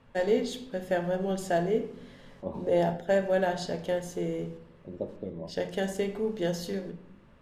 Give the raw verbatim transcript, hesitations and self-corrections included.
salé, je préfère vraiment le salé. Oh, Mais après, voilà, chacun ses, exactement. chacun ses goûts, bien sûr.